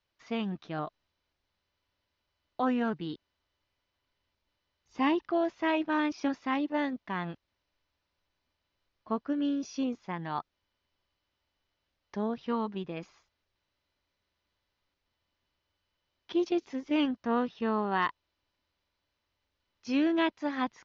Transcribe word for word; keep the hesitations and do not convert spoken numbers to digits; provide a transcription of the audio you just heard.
選挙および最高裁判所裁判官国民審査の投票日です。期日前投票はじゅうがつはつ